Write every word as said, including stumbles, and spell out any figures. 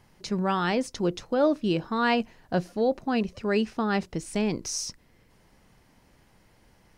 to rise to a twelve-year high of four point three five percent.